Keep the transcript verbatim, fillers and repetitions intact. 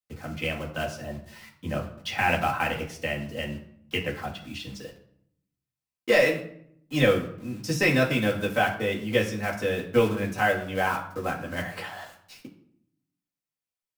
to come jam with us and, you know, chat about how to extend and get their contributions in. Yeah, and, you know, to say nothing of the fact that you guys didn't have to build an entirely new app for Latin America.